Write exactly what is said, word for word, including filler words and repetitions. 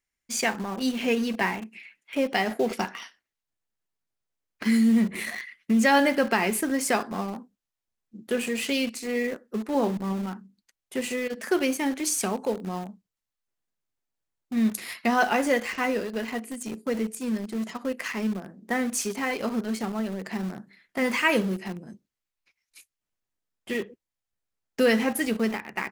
小毛一黑一白，黑白护法。你知道那个白色的小猫，就是是一只布偶猫嘛，就是特别像一只小狗猫。嗯，然后而且它有一个它自己会的技能，就是它会开门，但是其他有很多小猫也会开门，但是它也会开门，就是对它自己会打打